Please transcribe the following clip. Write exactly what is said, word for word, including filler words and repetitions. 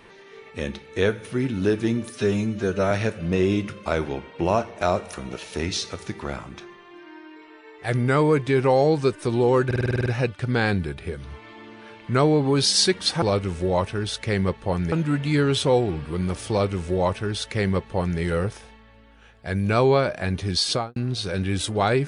And every living thing that I have made I will blot out from the face of the ground. And Noah did all that the Lord had commanded him. Noah was six flood of waters came upon the hundred years old when the flood of waters came upon the earth. And Noah and his sons and his wife